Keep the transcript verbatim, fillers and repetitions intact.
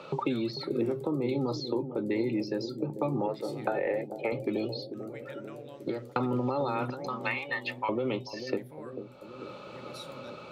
Isso, eu já tomei uma sopa deles, é super famosa, tá? É Campbell's. E estamos numa lata também, né? Tipo, obviamente, se você